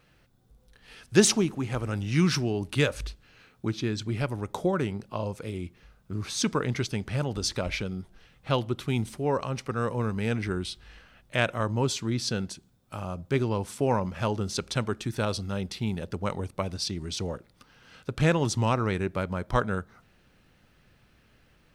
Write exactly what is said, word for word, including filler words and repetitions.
This week we have an unusual gift, which is we have a recording of a super interesting panel discussion held between four entrepreneur owner managers at our most recent uh, Bigelow Forum held in September two thousand nineteen at the Wentworth by the Sea Resort. The panel is moderated by my partner,